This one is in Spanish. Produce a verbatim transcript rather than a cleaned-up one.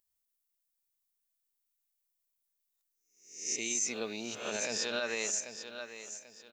Sí, sí lo vi. La canción la de... La canción la de...